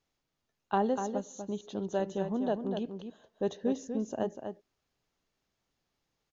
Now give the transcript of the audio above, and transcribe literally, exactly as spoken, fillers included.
Alles, was es nicht schon seit Jahrhunderten gibt, wird höchstens als